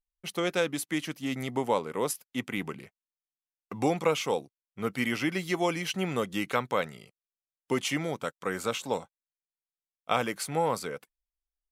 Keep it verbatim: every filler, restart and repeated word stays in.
что это обеспечит ей небывалый рост и прибыли. Бум прошел, но пережили его лишь немногие компании. Почему так произошло? Алекс Моазет